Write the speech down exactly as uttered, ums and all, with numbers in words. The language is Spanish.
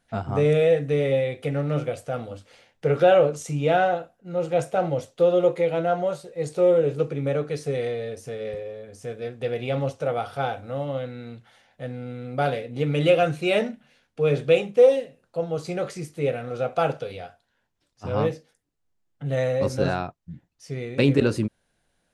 Ajá. de, de que no nos gastamos. Pero claro, si ya nos gastamos todo lo que ganamos, esto es lo primero que se, se- se de- deberíamos trabajar, ¿no? En, en, vale, lle- me llegan cien, pues veinte como si no existieran, los aparto ya, Ajá. ¿sabes? Le- O nos- sea, sí, veinte dime. los